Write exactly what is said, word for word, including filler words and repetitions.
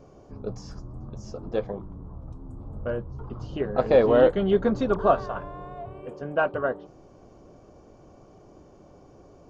It's it's different. But it's, it's here. Okay, it's, where you can you can see the plus sign. It's in that direction.